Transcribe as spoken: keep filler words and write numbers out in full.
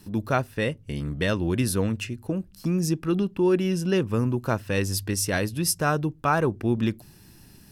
do café em Belo Horizonte, com quinze produtores levando cafés especiais do estado para o público.